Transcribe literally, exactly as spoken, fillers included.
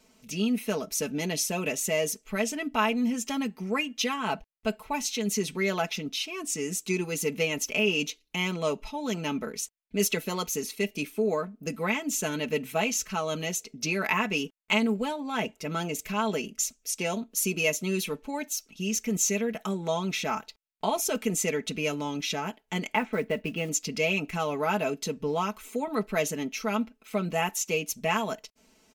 Dean Phillips of Minnesota says President Biden has done a great job, but questions his re-election chances due to his advanced age and low polling numbers. Mister Phillips is fifty-four, the grandson of advice columnist Dear Abby, and well-liked among his colleagues. Still, C B S News reports he's considered a long shot. Also considered to be a long shot, an effort that begins today in Colorado to block former President Trump from that state's ballot.